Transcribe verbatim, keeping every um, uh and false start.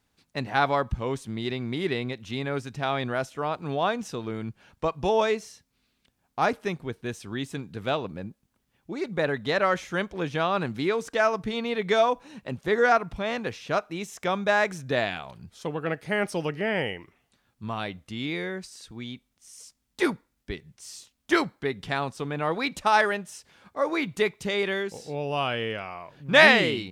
and have our post-meeting meeting at Gino's Italian Restaurant and Wine Saloon. But boys, I think with this recent development, we had better get our shrimp Lejeune and veal scallopini to go and figure out a plan to shut these scumbags down. So we're going to cancel the game. My dear, sweet, stupid, stupid councilman, are we tyrants? Are we dictators? Well, I, uh... Nay! We...